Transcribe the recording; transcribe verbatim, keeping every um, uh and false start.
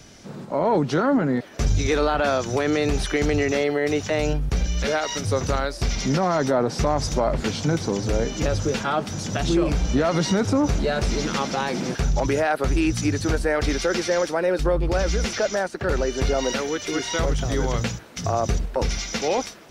Oh, Germany. You get a lot of women screaming your name or anything? It happens sometimes. You know I got a soft spot for schnitzels, right? Yes, we have special. We, you have a schnitzel? Yes, in our bag. On behalf of Eats, eat a tuna sandwich, eat a turkey sandwich. My name is Broken Glass. This is Cutmaster Kurt, ladies and gentlemen. Now, which, which sandwich do you want? Uh, both. Both?